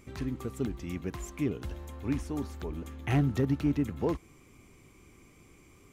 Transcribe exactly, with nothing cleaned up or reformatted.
facility with skilled, resourceful and dedicated work